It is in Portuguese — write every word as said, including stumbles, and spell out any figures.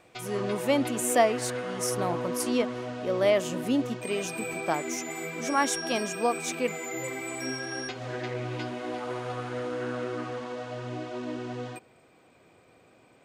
De noventa e seis, que isso não acontecia, elege vinte e três deputados. Os mais pequenos, Bloco de Esquerda...